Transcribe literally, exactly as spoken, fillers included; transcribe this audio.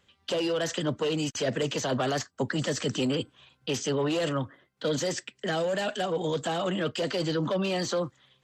que hay obras que no pueden iniciar, pero hay que salvar las poquitas que tiene este gobierno. Entonces, la obra, la Bogotá Orinoquía, que desde un comienzo